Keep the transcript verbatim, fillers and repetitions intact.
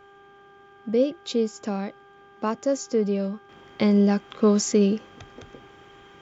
Bake Cheese Tart Butter Studio and Lacoste